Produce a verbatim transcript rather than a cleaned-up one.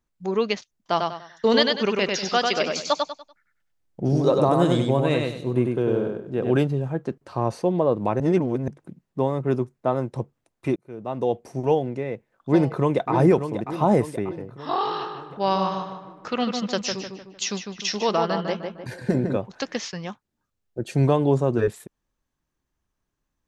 모르겠다. 너네도 그렇게 두 가지가 있어? 우, 나, 나는 이번에 우리 그 이제 오리엔테이션 할 때 다 수업마다 마련일로 했는데 너는 그래도 나는 더 그 난 너가 부러운 게 우리는 그런 게 아예 없어. 우리 다 했어 이제. 와, 그럼 진짜 죽, 죽, 죽어 나는데? 그러니까 어떻게 쓰냐? 중간고사도 했어.